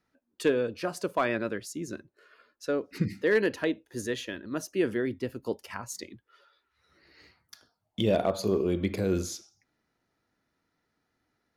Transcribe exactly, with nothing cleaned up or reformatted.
to justify another season. So they're in a tight position. It must be a very difficult casting. Yeah, absolutely. Because